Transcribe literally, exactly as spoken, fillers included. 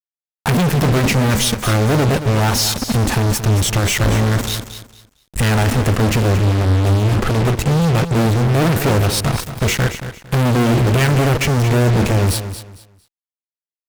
I think that the breaching riffs are a little bit less intense than the star-striking riffs. And I think the breaches are really pretty good to me, but we really feel this stuff, for sure. And the, the band direction is good because